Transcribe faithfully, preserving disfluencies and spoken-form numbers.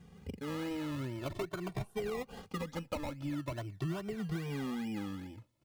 Hmm, okey, terima kasih. Kita jumpa lagi dalam dua minggu.